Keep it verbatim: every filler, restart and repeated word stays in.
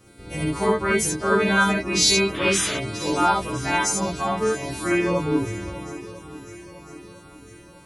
and incorporates an ergonomically shaped waistband to allow for maximum comfort and freedom of movement.